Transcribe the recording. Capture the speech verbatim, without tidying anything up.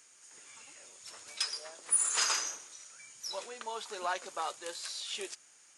What we mostly like about this shoot